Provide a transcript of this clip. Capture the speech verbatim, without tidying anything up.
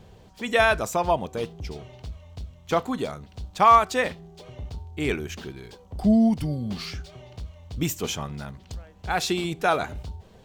Figyeld a szavamot, egy csó. Csak ugyan? Csácse? Élősködő. Kúdús. Biztosan nem. Esítele.